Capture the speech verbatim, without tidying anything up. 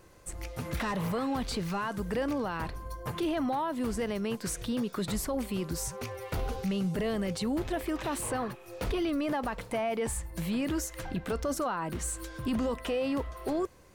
Carvão ativado granular, que remove os elementos químicos dissolvidos. Membrana de ultrafiltração, que elimina bactérias, vírus e protozoários. E bloqueio ultra